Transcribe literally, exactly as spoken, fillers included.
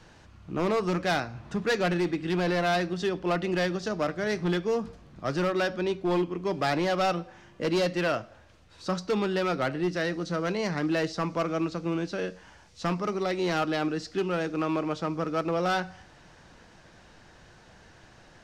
नौ नौ धुर्का थुप्रै घडेरी बिक्रीमा लिएर आएको छु। यो प्लटिङ रहेको छ भर्खरै खुलेको। हजुरहरूलाई पनि कोवलपुरको भानियाबार एरियातिर सस्तो मूल्यमा घडेरी चाहिएको छ भने हामीलाई सम्पर्क गर्न सक्नुहुनेछ। सम्पर्कको लागि यहाँहरूले हाम्रो स्क्रिनमा रहेको नम्बरमा सम्पर्क गर्नुहोला।